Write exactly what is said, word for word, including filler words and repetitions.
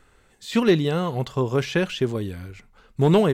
Sur les liens entre recherche et voyage. Mon nom est